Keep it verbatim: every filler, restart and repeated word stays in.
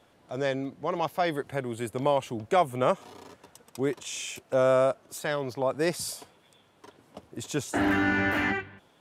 And then one of my favourite pedals is the Marshall Governor, which uh, sounds like this. It's just